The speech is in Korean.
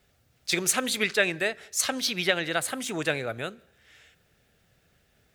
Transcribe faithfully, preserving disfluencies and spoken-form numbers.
지금 삼십일 장인데 삼십이 장을 지나 삼십오 장에 가면